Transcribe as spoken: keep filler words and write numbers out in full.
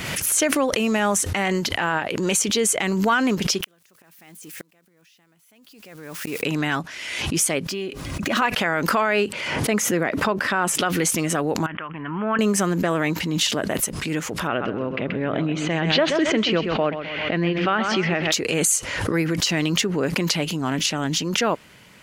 several emails and uh, messages, and one in particular took our fancy from Gabrielle Shammer. Thank you, Gabrielle, for your email. You say, Dear, hi, Caro and Corey. Thanks for the great podcast. Love listening as I walk my dog in the mornings on the Bellarine Peninsula. That's a beautiful part of the world, Gabrielle. And you say, I just listened to your pod and the advice you have to S re returning to work and taking on a challenging job.